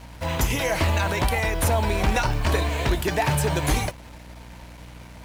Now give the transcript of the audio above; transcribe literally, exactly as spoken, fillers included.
Here, now they can't tell me nothing. We give that to the people.